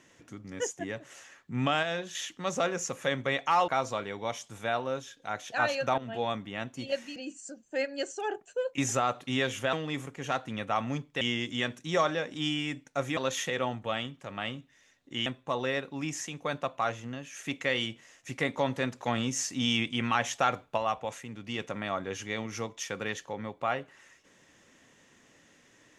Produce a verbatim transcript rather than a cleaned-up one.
tudo nesse dia. Mas, mas olha, safei-me bem. Ah, no caso, olha, eu gosto de velas, acho, ah, acho que dá também. Um bom ambiente. Ia vir isso, foi a minha sorte. Exato, e as velas, um livro que eu já tinha, dá muito tempo. E, e, e olha, e as velas cheiram bem também. E para ler, li cinquenta páginas, fiquei, fiquei contente com isso. E, e mais tarde, para lá para o fim do dia também, olha, joguei um jogo de xadrez com o meu pai.